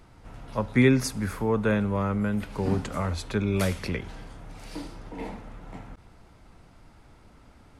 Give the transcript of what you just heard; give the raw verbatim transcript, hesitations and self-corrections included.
Appeals before the Environment Court are still likely.